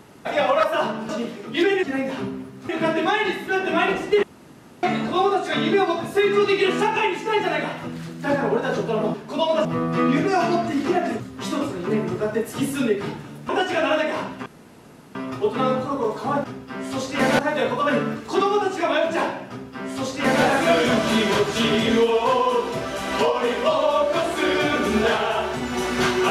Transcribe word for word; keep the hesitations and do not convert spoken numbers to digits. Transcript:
いや、俺はさ、夢できないんだ。向かって前に進んで前に進んでる。子供たちが夢を持って成長できる社会にしたいんじゃないか。だから俺たち大人も子供たち夢を持って生きなく一つの夢に向かって突き進んでいく。俺たちがならなきゃ大人のコロコロ変わる。そしてやらないという言葉に子供たちが迷っちゃう。そしてやらない気持ちを掘り起こすんだ。